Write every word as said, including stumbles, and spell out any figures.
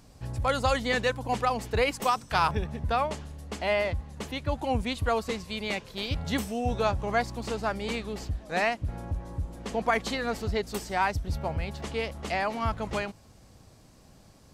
Você pode usar o dinheiro dele para comprar uns três, quatro carros. Então, é, fica o convite para vocês virem aqui, divulga, converse com seus amigos, né? Compartilha nas suas redes sociais, principalmente, porque é uma campanha